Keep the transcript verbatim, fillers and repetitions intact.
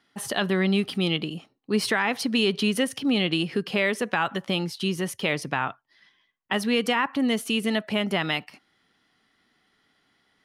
Of the Renew community. We strive to be a Jesus community who cares about the things Jesus cares about. As we adapt in this season of pandemic,